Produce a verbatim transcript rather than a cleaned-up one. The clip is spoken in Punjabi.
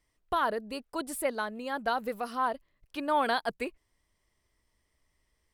ਭਾਰਤ ਦੇ ਕੁੱਝ ਸੈਲਾਨੀਆਂ ਦਾ ਵਿਵਹਾਰ ਘਿਣਾਉਣਾ ਅਤੇ